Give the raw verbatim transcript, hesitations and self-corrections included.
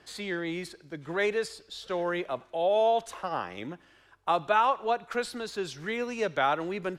series, The Greatest Story of All Time, about what Christmas is really about. And we've been